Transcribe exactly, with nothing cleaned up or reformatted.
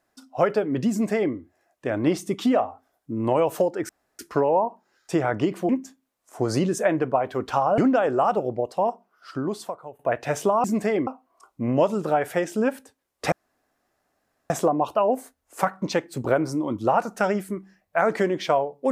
Heute mit diesen Themen: der nächste Kia, neuer Ford Explorer, T H G-Quote, fossiles Ende bei Total, Hyundai Laderoboter, Schlussverkauf bei Tesla. Diesen Themen: Model drei Facelift, Tesla macht auf, Faktencheck zu Bremsen und Ladetarifen, R-Königschau und